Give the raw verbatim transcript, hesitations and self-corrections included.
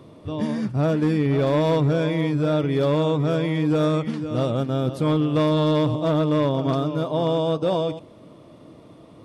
علی یا حیدر یا حیدر لعنت الله علی من عاداک